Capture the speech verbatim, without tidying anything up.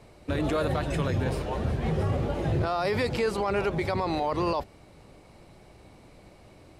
Enjoy the fashion show like this? Uh, if your kids wanted to become a model of